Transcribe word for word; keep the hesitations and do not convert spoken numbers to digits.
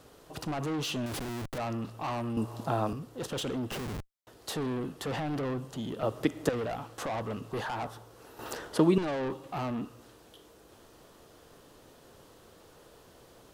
optimizations we've done on, um, especially in Q, to, to handle the uh, big data problem we have. So we know um,